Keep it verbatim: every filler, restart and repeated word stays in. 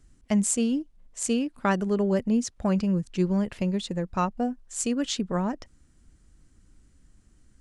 And see, see, cried the little Whitneys, pointing with jubilant fingers to their papa. See what she brought.